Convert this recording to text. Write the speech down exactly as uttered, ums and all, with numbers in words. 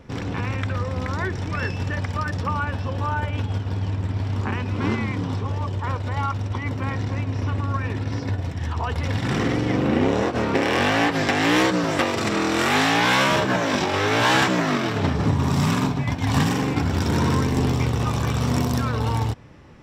And Ruthless sets my tyres away. And man, talk about give that thing some revs. I just